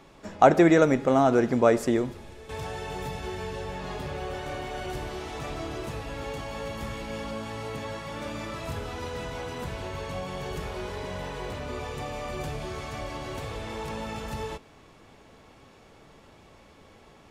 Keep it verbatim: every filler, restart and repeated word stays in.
அடுத்த வீடியோவில் மீட் பண்ணலாம். அது வரைக்கும் பாய், see you.